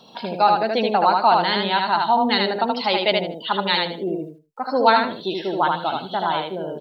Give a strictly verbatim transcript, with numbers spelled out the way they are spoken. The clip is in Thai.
ถึงก่อนก็จริงแต่ว่าก่อนหน้านี้ค่ะห้องนั้นมันต้องใช้เป็นทำงานอย่างอื่นก็คือว่างอีกทีคือวันก่อนที่จะไลฟ์เลย